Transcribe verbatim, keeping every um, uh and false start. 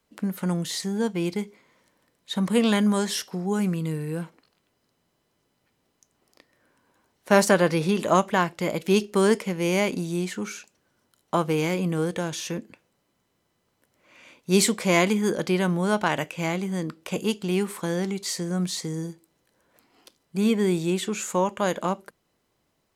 for nogle sider ved det, som på en eller anden måde skuer i mine ører. Først er der det helt oplagte, at vi ikke både kan være i Jesus og være i noget, der er synd. Jesu kærlighed og det, der modarbejder kærligheden, kan ikke leve fredeligt side om side. Livet i Jesus fordrer et opgør